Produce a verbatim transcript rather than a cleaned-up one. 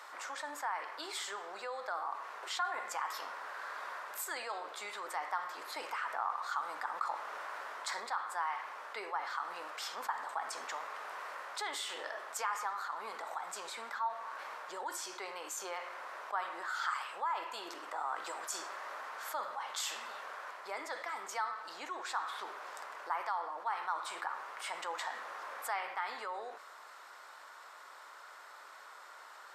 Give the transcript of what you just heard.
出生在衣食无忧的商人家庭，自幼居住在当地最大的航运港口，成长在对外航运频繁的环境中。正是家乡航运的环境熏陶，尤其对那些关于海外地理的游记分外痴迷。沿着赣江一路上溯，来到了外贸巨港泉州城，在南邮